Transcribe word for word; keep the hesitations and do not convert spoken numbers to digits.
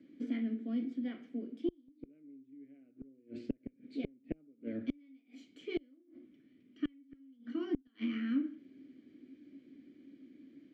seven points, so that's fourteen. So that means you had really a second yeah. tablet there. And then it's two times how many cards I have.